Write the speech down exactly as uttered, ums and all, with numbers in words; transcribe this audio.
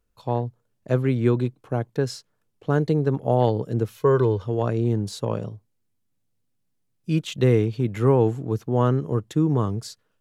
call every yogic practice, planting them all in the fertile Hawaiian soil. Each day he drove with one or two monks